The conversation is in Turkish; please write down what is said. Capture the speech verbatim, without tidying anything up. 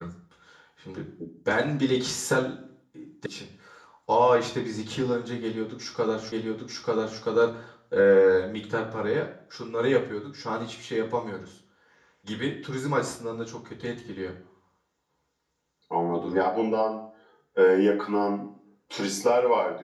Şimdi ben bile kişisel için aa işte biz iki yıl önce geliyorduk şu kadar şu geliyorduk şu kadar şu kadar e, miktar paraya şunları yapıyorduk şu an hiçbir şey yapamıyoruz gibi turizm açısından da çok kötü etkiliyor. Anladım. Ya bundan e, yakınan turistler var